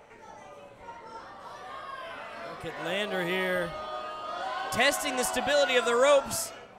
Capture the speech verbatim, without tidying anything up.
Look at Lander here, testing the stability of the ropes.